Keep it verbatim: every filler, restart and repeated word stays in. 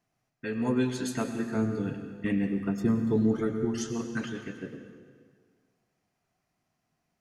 El móvil se está aplicando en educación como un recurso enriquecedor.